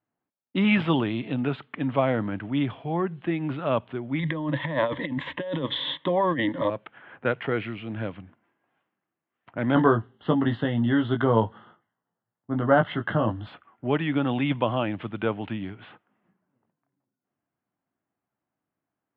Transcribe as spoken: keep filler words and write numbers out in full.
Easily in this environment, we hoard things up that we don't have instead of storing up that treasures in heaven. I remember somebody saying years ago, when the rapture comes, what are you going to leave behind for the devil to use?